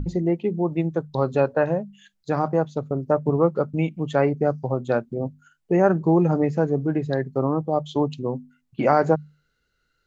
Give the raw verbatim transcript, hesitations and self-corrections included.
से लेके वो दिन तक पहुंच जाता है जहाँ पे आप सफलतापूर्वक अपनी ऊंचाई पे आप पहुंच जाते हो। तो यार गोल हमेशा जब भी डिसाइड करो ना तो आप सोच लो कि आज आप